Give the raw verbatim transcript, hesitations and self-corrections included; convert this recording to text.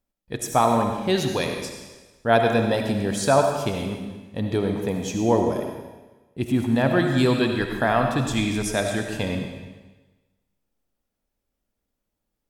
It's following His ways, rather than making yourself king and doing things your way. If you've never yielded your crown to Jesus as your king,